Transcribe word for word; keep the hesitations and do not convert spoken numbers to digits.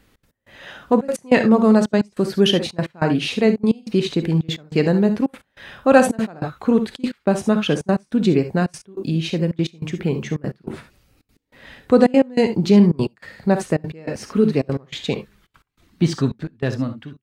Obecnie mogą nas Państwo słyszeć na fali średniej dwieście pięćdziesiąt jeden metrów oraz na falach krótkich w pasmach szesnaście, dziewiętnaście i siedemdziesiąt pięć metrów. Podajemy dziennik. Na wstępie skrót wiadomości. Biskup Desmond Tutu